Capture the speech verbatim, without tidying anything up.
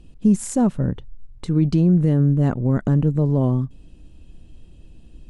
He suffered to redeem them that were under the law,